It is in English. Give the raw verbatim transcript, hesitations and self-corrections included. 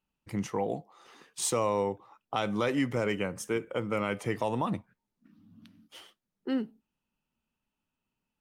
control. So I'd let you bet against it, and then I'd take all the money. Mm.